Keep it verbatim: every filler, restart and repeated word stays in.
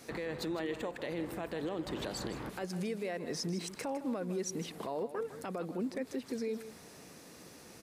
Meine Tochter Vater lohnt sich das nicht. Also wir werden es nicht kaufen, weil wir es nicht brauchen, aber grundsätzlich gesehen